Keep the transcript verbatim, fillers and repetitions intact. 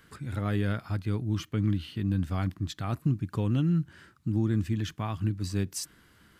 Reihe hat ja ursprünglich in den Vereinigten Staaten begonnen und wurde in viele Sprachen übersetzt.